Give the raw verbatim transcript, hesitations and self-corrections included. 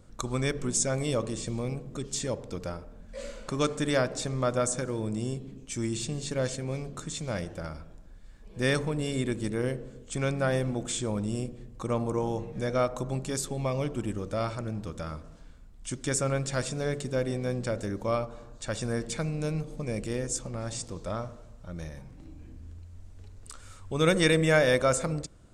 그분의 불쌍히 여기심은 끝이 없도다. 그것들이 아침마다 새로우니 주의 신실하심은 크시나이다. 내 혼이 이르기를 주는 나의 몫이오니 그러므로 내가 그분께 소망을 두리로다 하는도다. 주께서는 자신을 기다리는 자들과 자신을 찾는 혼에게 선하시도다. 아멘. 오늘은 예레미야 애가 삼 장